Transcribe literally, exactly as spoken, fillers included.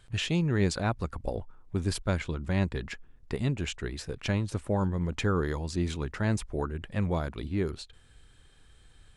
Machinery is applicable, with this special advantage, to industries that change the form of materials easily transported and widely used.